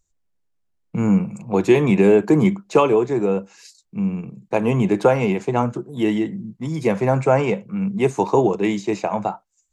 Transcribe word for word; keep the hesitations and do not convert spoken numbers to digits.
嗯，我觉得你的跟你交流这个，嗯，感觉你的专业也非常专也也意见非常专业，嗯，也符合我的一些想法。